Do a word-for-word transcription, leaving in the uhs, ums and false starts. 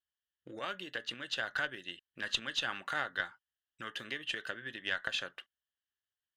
Wagita kimwe kya kabiri na kimwe kya mukaaga notunga ebicweka bibiri bya kashatu.